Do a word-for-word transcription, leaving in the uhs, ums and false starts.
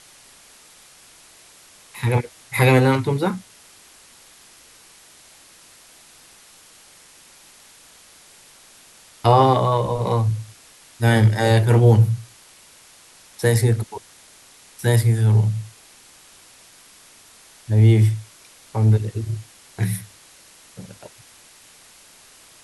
حاجة حاجة من اللي أنا قلتهم صح؟ اه اه اه اه تمام. آه كربون. ثاني أكسيد الكربون. ثاني أكسيد الكربون. حبيبي. الحمد لله.